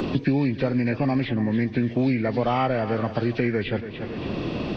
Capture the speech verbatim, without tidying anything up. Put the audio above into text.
di più in termini economici nel momento in cui lavorare e avere una partita I V A